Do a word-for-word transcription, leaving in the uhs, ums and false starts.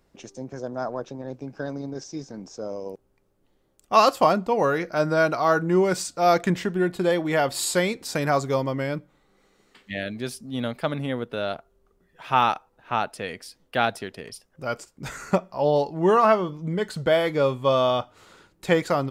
interesting because I'm not watching anything currently in this season, so... Oh, that's fine. Don't worry. And then our newest uh, contributor today, we have Saint. Saint, how's it going, my man? Yeah, and just, you know, coming here with the hot, hot takes. God tier taste. That's... all. We're going to have a mixed bag of uh, takes on